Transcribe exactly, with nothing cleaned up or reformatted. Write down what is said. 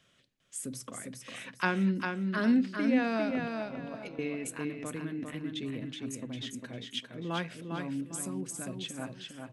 subscribe. subscribe. Um, um, Anthea, Anthea is an embodiment, energy and transformation coach, lifelong soul searcher,